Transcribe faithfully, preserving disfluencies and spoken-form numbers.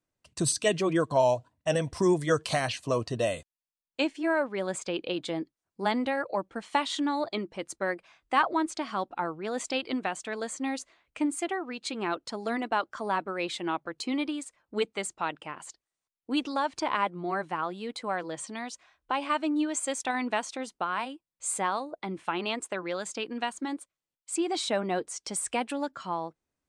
to schedule your call and improve your cash flow today. If you're a real estate agent, lender, or professional in Pittsburgh that wants to help our real estate investor listeners, consider reaching out to learn about collaboration opportunities with this podcast. We'd love to add more value to our listeners by having you assist our investors buy, sell, and finance their real estate investments. See the show notes to schedule a call